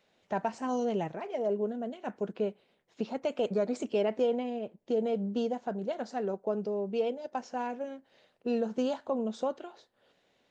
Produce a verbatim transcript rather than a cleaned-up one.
te ha pasado de la raya de alguna manera, porque fíjate que ya ni siquiera tiene, tiene vida familiar, o sea, lo- cuando viene a pasar los días con nosotros,